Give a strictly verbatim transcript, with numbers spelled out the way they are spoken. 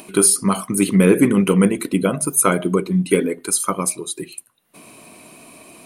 Das machten sich Melvin und Dominik die ganze Zeit über den Dialekt des Pfarrers lustig.